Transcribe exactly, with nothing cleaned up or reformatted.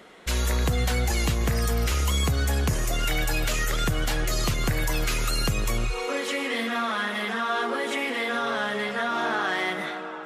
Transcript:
We're dreaming on and on, we're dreaming on and on.